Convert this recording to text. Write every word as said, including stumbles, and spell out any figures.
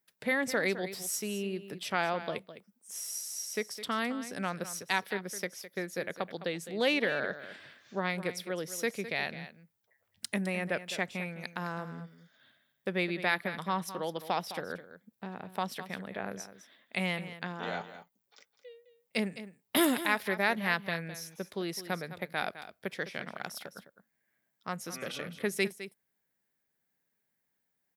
parents, parents are, able are able to see the, the child, child like, like six, six times, times, and on the, on the after the sixth visit, a couple days later, Ryan gets really sick again, and they end up checking um, the baby back in the hospital. The foster uh, foster family does, and uh, yeah. and, and after that happens, the police come and pick up Patricia and arrest her on suspicion because they